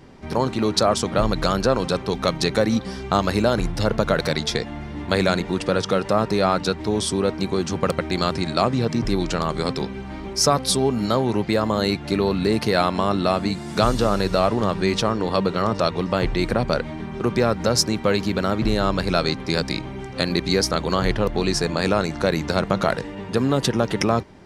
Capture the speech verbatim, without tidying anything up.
ત્રણ કિલો ચારસો ગ્રામ ગાંજાનો જથ્થો કબજે કરી આ મહિલાની ધરપકડ કરી છે। મહિલાની પૂછપરછ કરતા તે આ જથ્થો સુરતની કોઈ ઝૂંપડપટ્ટીમાંથી લાવી હતી તેવું જણાવ્યું હતું। સાતસો નવ રૂપિયામાં એક કિલો લેખે આ માલ લાવી ગાંજા અને દારૂના વેચાણનો હબ ગણાતા ગુલબાઈ ટેકરા પર રૂપિયા દસની પડીકી બનાવીને આ મહિલા વેચતી હતી। એનડીપીએસના ગુના હેઠળ પોલીસે મહિલાની કરી ધરપકડ। જમના છેલ્લા કેટલાક